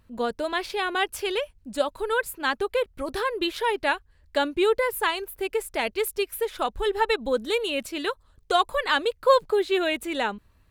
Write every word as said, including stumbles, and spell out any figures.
গত মাসে আমার ছেলে যখন ওর স্নাতকের প্রধান বিষয়টা কম্পিউটার সায়েন্স থেকে স্ট্যাটিসটিক্সে সফলভাবে বদলে নিয়েছিল, তখন আমি খুব খুশি হয়েছিলাম।